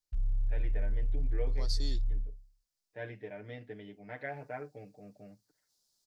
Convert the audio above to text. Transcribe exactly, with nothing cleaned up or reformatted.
O sea, literalmente un ¿Cómo bloque de así? setecientos. O sea, literalmente me llegó una caja tal con, con, con,